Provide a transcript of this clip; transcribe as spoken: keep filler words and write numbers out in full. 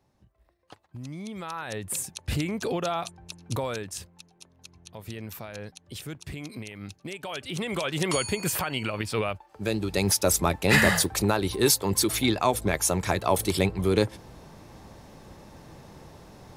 Niemals. Pink oder Gold? Auf jeden Fall. Ich würde Pink nehmen. Nee, Gold. Ich nehme Gold. Ich nehme Gold. Pink ist funny, glaube ich sogar. Wenn du denkst, dass Magenta zu knallig ist und zu viel Aufmerksamkeit auf dich lenken würde,